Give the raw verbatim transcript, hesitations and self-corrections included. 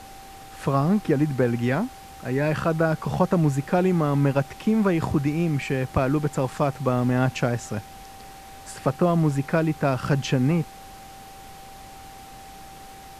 פרנק, יליד בלגיה, היה אחד הכוחות המוזיקליים המרתקים והייחודיים שפעלו בצרפת במאה ה-תשע עשרה. שפתו המוזיקלית החדשנית